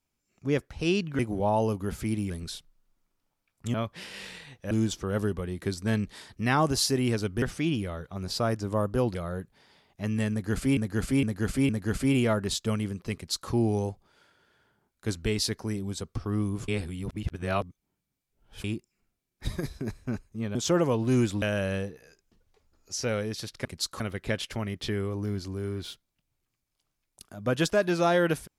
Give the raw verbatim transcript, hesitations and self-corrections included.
We have paid big wall of graffiti things. You know, lose for everybody, because then now the city has a big graffiti art on the sides of our building art, and then the graffiti, the graffiti, the graffiti, the graffiti artists don't even think it's cool, because basically it was approved. Yeah, you'll be without hate. You know, sort of a lose. Uh, so it's just it's kind of a catch twenty-two, a lose lose. Uh, but just that desire to